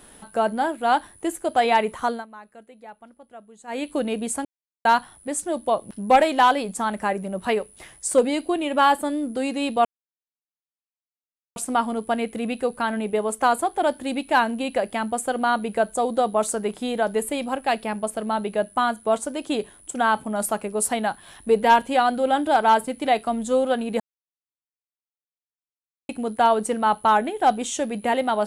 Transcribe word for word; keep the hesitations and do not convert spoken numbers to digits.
गर्न र त्यसको तयारी थाल्न माग गर्दै ज्ञापन पत्र बुझाइएको नेभी संघका विष्णु बडैलाले जानकारी दिनुभयो। सोभियको निर्वाचन दुई दुई वर्षमा हुनुपर्ने त्रिवीको कानुनी व्यवस्था छ, तर त्रिवीका आंगिक क्याम्पसहरूमा विगत चौध वर्षदेखि र देशैभरका क्याम्पसहरूमा विगत पाँच वर्षदेखि चुनाव हुन सकेको छैन। विद्यार्थी आन्दोलन र राजनीतिलाई कमजोर र निरीह मुद्दा उजेलमा पार्ने र विश्वविद्यालयमा